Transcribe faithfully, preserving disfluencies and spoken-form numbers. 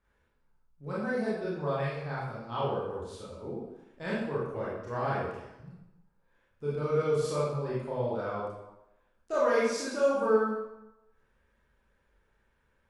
When they had been running half an hour or so, and were quite dry again, the dodo suddenly called out, "The race is over!"